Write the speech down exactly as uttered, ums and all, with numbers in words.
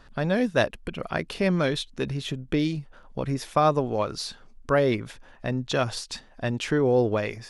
I know that, but I care most that he should be what his father was, brave and just and true always.